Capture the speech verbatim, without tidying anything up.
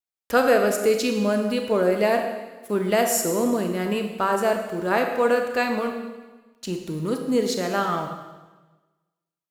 अर्थवेवस्थेची मंदी पळयल्यार फुडल्या स म्हयन्यांनी बाजार पुराय पडत काय म्हूण चिंतूनच निर्शेलां हांव.